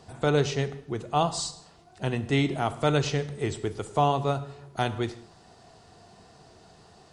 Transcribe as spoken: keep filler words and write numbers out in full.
fellowship with us, and indeed our fellowship is with the Father and with